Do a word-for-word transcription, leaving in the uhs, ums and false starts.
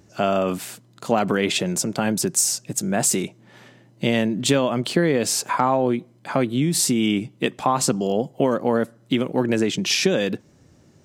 of collaboration. Sometimes it's it's messy. And Jill, I'm curious how how you see it possible, or or if even organizations should